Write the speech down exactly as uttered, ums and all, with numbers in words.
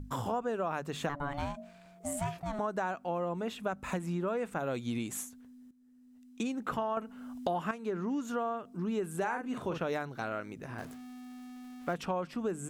خواب راحت شبانه ذهن ما در آرامش و پذیرای فراگیری است. این کار آهنگ روز را روی ضربی خوشایند قرار می‌دهد و چارچوب